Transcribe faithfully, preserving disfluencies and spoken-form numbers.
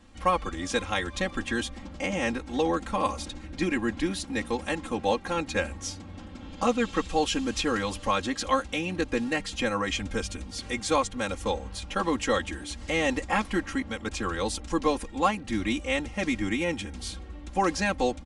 properties at higher temperatures and lower cost due to reduced nickel and cobalt contents. Other propulsion materials projects are aimed at the next generation pistons, exhaust manifolds, turbochargers, and after-treatment materials for both light-duty and heavy-duty engines. For example,